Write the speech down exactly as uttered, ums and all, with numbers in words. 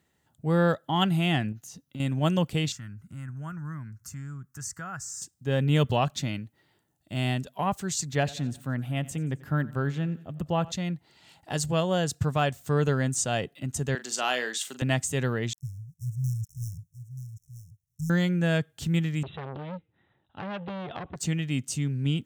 We're on hand in one location, in one room, to discuss the Neo blockchain and offer suggestions for enhancing the current version of the blockchain, as well as provide further insight into their desires for the next iteration. During the community assembly, I had the opportunity to meet